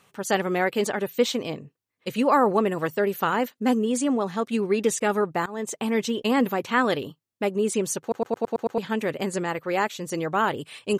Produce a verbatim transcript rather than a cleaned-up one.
percent of Americans are deficient in. If you are a woman over thirty-five, magnesium will help you rediscover balance, energy, and vitality. Magnesium supports three hundred enzymatic reactions in your body, including